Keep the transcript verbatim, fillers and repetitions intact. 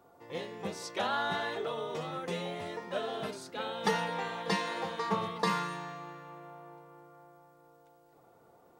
In the sky, Lord, in the sky.